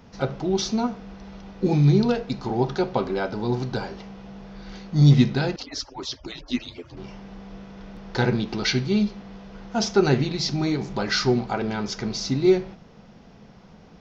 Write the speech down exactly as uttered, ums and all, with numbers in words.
Откусно, уныло и кротко поглядывал вдаль. Не видать ли сквозь пыль деревни? Кормить лошадей остановились мы в большом армянском селе